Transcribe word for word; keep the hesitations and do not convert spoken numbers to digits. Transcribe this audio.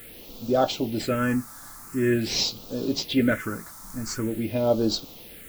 The actual design is, it's geometric. And so what we have is